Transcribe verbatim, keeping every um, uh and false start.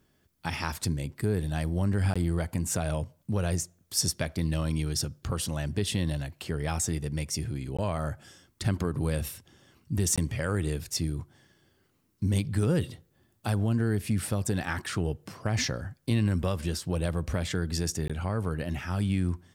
I have to make good. And I wonder how you reconcile what I suspect in knowing you is a personal ambition and a curiosity that makes you who you are, tempered with this imperative to make good. I wonder if you felt an actual pressure in and above just whatever pressure existed at Harvard, and how you